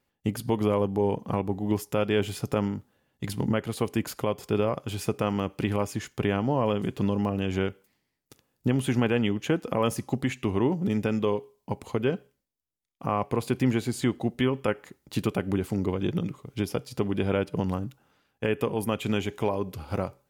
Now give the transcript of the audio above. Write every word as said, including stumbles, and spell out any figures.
Xbox alebo, alebo Google Stadia, že sa tam Xbox, Microsoft xCloud teda, že sa tam prihlásiš priamo, ale je to normálne, že nemusíš mať ani účet, ale si kúpiš tú hru v Nintendo obchode a proste tým, že si si ju kúpil, tak ti to tak bude fungovať jednoducho, že sa ti to bude hrať online. A je to označené, že cloud hra.